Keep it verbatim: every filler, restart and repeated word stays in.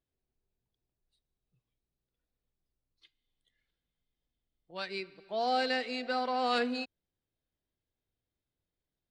وإذ قال إبراهيم